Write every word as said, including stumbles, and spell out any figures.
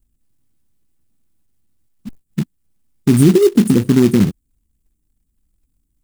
頭蓋骨が震えてるの